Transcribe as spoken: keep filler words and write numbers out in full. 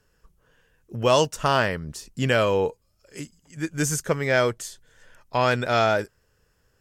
well-timed. You know, this is coming out on uh,